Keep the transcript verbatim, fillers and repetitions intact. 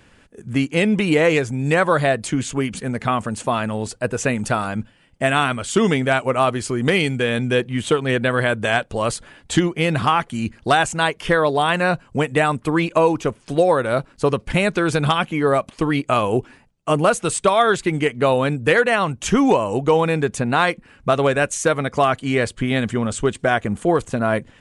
The N B A has never had two sweeps in the conference finals at the same time, and I'm assuming that would obviously mean then that you certainly had never had that, plus two in hockey. Last night, Carolina went down three oh to Florida, so the Panthers in hockey are up three oh. Unless the Stars can get going, they're down two oh going into tonight. By the way, that's seven o'clock E S P N if you want to switch back and forth tonight.